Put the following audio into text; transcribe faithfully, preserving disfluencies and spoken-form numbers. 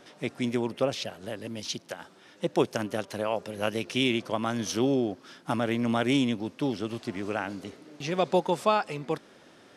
e quindi ho voluto lasciarle le mie città. E poi tante altre opere, da De Chirico a Manzù, a Marino Marini, Guttuso, tutti i più grandi. Diceva poco fa, è importante